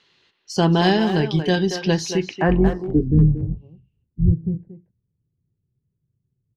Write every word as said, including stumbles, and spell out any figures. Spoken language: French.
Sa mère, la guitariste classique Alice de Belleroche, y était